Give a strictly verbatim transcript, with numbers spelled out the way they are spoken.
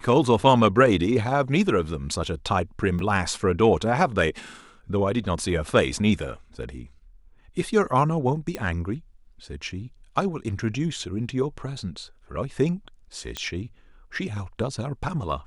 Coles or Farmer Brady have neither of them such a tight prim lass for a daughter, have they? Though I did not see her face, neither, said he. If your honour won't be angry, said she, I will introduce her into your presence, for I think, says she, she outdoes our Pamela.